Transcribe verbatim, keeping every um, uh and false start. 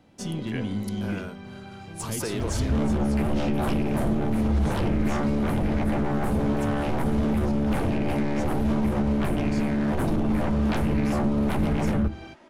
西人民医院采取紧急措施。